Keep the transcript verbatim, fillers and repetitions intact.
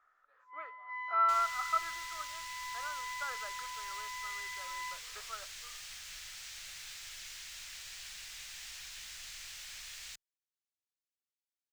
Wait, uh, how does it go again? I know the start is like grips on your waist, front waist, that way, but before that.